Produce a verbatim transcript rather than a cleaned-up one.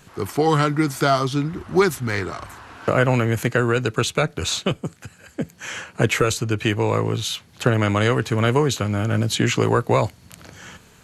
The four hundred thousand with Madoff. I don't even think I read the prospectus. I trusted the people I was turning my money over to, and I've always done that, and it's usually worked well.